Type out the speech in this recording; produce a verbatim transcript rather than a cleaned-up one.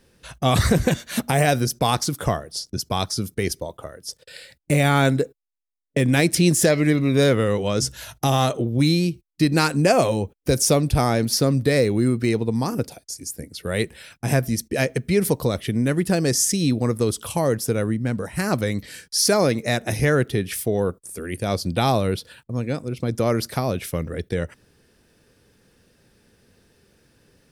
Uh, I had this box of cards, this box of baseball cards. And in nineteen seventy, whatever it was, uh, we did not know that sometime, someday, we would be able to monetize these things, right? I have these a beautiful collection, and every time I see one of those cards that I remember having selling at a Heritage for thirty thousand dollars, I'm like, oh, there's my daughter's college fund right there.